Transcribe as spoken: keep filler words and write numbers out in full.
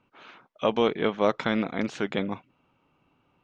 Aber er war kein Einzelgänger.